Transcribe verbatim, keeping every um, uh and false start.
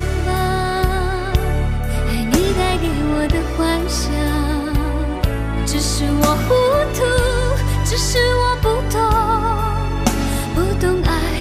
你带给我的幻想，只是我糊涂，只是我不懂，不懂爱